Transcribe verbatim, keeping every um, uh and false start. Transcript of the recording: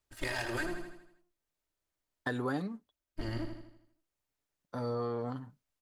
فيها ألوان. ألوان. مم. آه